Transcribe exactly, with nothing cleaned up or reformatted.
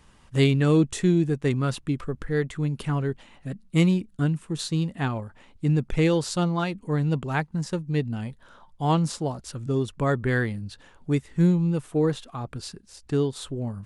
They know, too, that they must be prepared to encounter at any unforeseen hour, in the pale sunlight or in the blackness of midnight, onslaughts of those barbarians with whom the forest opposite still swarm.